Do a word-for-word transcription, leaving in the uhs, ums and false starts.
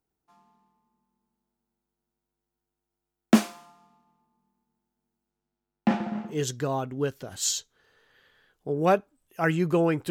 Is God with us? Well, what are you going through?